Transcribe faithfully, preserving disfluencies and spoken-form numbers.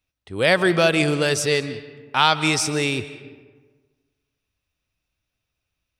To everybody who listened, obviously,